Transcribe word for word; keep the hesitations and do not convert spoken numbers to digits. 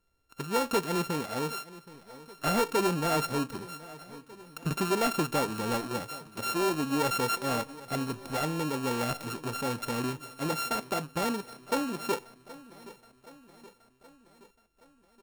If you don't take anything else, I hope that you're not as hopeless. Because the message dealt with the right way. The fall of the U S S R and the branding of the left as authoritarian, and the fact that Bernie only fit